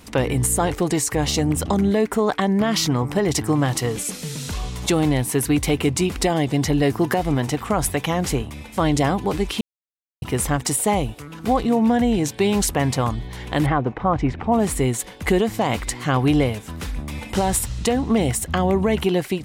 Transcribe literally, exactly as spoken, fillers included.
for insightful discussions on local and national political matters. Join us as we take a deep dive into local government across the county. Find out what the key makers have to say, what your money is being spent on, and how the party's policies could affect how we live. Plus, don't miss our regular feature